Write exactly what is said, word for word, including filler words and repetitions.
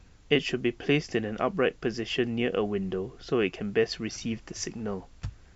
It should be placed in an upright position near A window so IT can best receive the signal.